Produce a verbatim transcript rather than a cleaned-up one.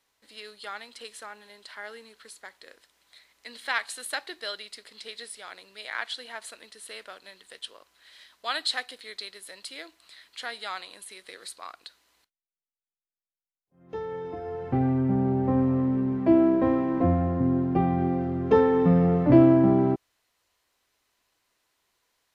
view, yawning takes on an entirely new perspective. In fact, susceptibility to contagious yawning may actually have something to say about an individual. Want to check if your date is into you? Try yawning and see if they respond.